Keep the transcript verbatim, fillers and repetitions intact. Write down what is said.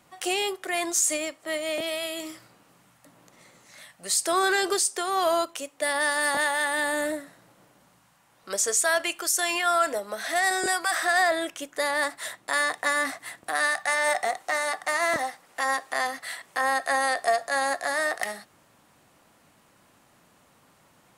Aking prinsipe, gusto na gusto kita. Masasabi ko sa'yo na mahal na mahal kita. Ah ah ah ah ah ah ah ah ah ah ah ah ah.